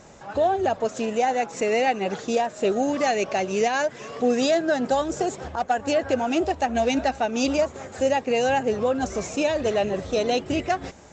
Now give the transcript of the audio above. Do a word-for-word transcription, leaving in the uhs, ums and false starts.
con la posibilidad de acceder a energía segura, de calidad, pudiendo entonces, a partir de este momento, estas noventa familias ser acreedoras del bono social de la energía eléctrica.